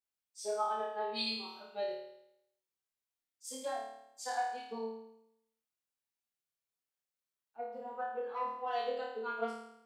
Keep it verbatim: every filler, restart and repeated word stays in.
sama ala Nabi Muhammad. Sejak saat itu Abdurrahman bin Auf mulai dekat dengan Rasul.